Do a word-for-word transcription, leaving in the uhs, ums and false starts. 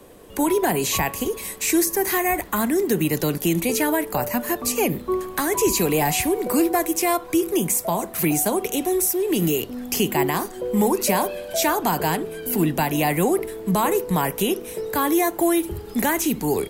পরিবারের সাথে সুস্থ ধারার আনন্দ বিনোদন কেন্দ্রে যাওয়ার কথা ভাবছেন? আজই চলে আসুন গুলবাগিচা পিকনিক স্পট, রিসোর্ট এবং সুইমিং এ। ঠিকানা মৌচা চা বাগান, ফুলবাড়িয়া রোড, বারিক মার্কেট, কালিয়াকৈর, গাজীপুর।